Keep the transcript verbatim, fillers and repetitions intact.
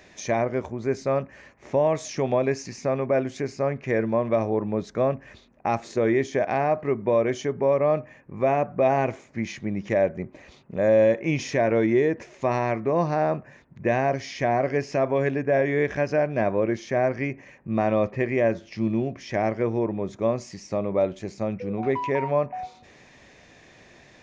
شرق خوزستان، فارس، شمال سیستان و بلوچستان، کرمان و هرمزگان افزایش ابر، بارش باران و برف پیش بینی کردیم. این شرایط فردا هم در شرق سواحل دریای خزر، نوار شرقی، مناطقی از جنوب، شرق هرمزگان، سیستان و بلوچستان، جنوب کرمان